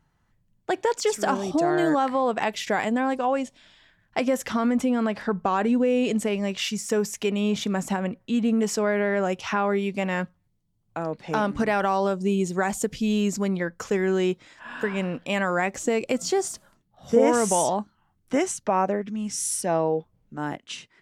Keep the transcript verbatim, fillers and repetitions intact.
Like, that's just really a whole dark. new level of extra. And they're like always, I guess, commenting on like her body weight and saying like she's so skinny, she must have an eating disorder. Like, how are you gonna oh, um, put out all of these recipes when you're clearly freaking anorexic? It's just horrible. This, this bothered me so much